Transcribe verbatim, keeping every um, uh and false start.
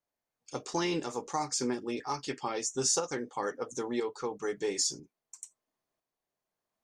A plain of approximately occupies the southern part of the Rio Cobre basin.